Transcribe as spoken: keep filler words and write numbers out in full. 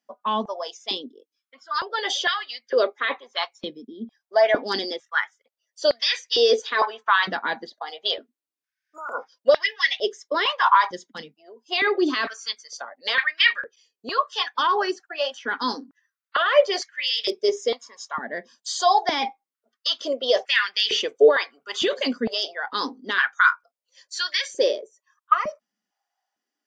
all the way saying it. And so I'm going to show you through a practice activity later on in this lesson. So this is how we find the author's point of view. When we want to explain the author's point of view, here we have a sentence starter. Now remember, you can always create your own. I just created this sentence starter so that it can be a foundation for you, but you can create your own, not a problem. So this says, I